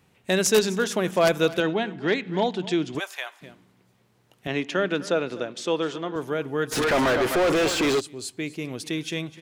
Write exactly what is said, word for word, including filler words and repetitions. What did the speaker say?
And it says in verse twenty-five that there went great multitudes with him. And he turned and said unto them. So there's a number of red words that come right before this. Jesus was speaking, was teaching.